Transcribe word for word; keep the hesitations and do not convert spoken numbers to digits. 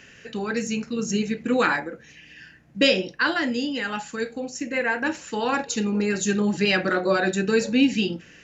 setores, inclusive para o agro. Bem, a Laninha ela foi considerada forte no mês de novembro agora de dois mil e vinte.